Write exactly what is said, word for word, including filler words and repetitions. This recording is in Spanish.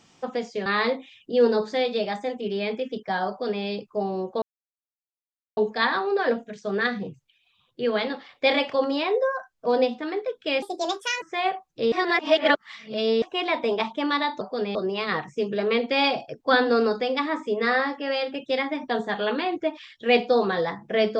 profesional y uno se llega a sentir identificado con, él, con, con, con cada uno de los personajes. Y bueno, te recomiendo honestamente que si tienes chance, es una eh, que la tengas que maratonear. Simplemente cuando no tengas así nada que ver, que quieras descansar la mente, retómala, retómala.